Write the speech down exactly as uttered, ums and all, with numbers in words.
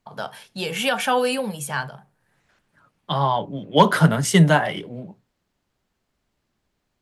的，也是要稍微用一下的。啊，我我可能现在我